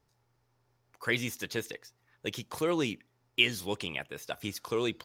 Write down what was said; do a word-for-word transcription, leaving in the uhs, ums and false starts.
crazy statistics. Like, he clearly is looking at this stuff. He's clearly